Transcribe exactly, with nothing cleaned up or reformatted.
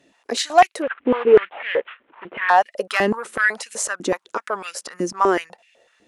I should like to explore the old church, said Tad, again referring to the subject uppermost in his mind.